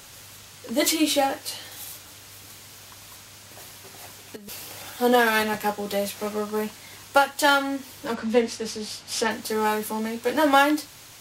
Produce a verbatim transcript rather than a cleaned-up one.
the t-shirt. I know in a couple of days probably, but um, I'm convinced this is sent too early for me, but never mind.